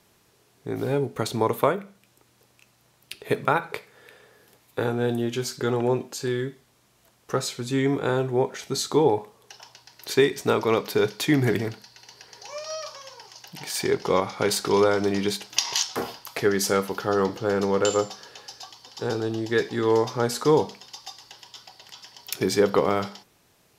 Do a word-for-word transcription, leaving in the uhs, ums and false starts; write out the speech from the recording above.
in there. We'll press modify, hit back, and then you're just going to want to press resume and watch the score. See, it's now gone up to two million. You can see I've got a high score there, and then you just kill yourself or carry on playing or whatever, and then you get your high score. You see I've got a